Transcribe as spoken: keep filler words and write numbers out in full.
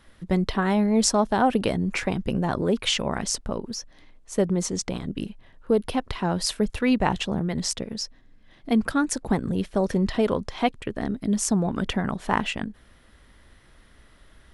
You've been tiring yourself out again, tramping that lake shore, I suppose," said Missus Danby, who had kept house for three bachelor ministers, and consequently felt entitled to hector them in a somewhat maternal fashion.